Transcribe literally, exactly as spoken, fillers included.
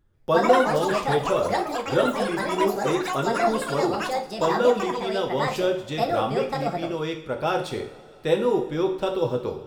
પલ્લવ વંશ હેઠળ ગ્રંથલિપિનું એક અનોખું સ્વરૂપ પલ્લવ લિપિના વંશજ જે બ્રાહ્મિક લિપિનો એક પ્રકાર છે તેનો ઉપયોગ થતો હતો.